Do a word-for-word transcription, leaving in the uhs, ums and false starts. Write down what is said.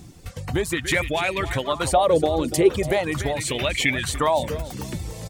Visit Jeff Weiler Columbus Auto Mall and take advantage while selection is strong.